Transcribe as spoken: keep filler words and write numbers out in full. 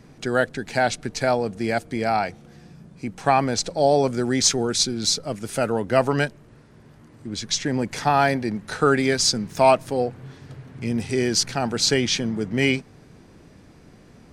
Director Kash Patel of the F B I. He promised all of the resources of the federal government. He was extremely kind and courteous and thoughtful in his conversation with me.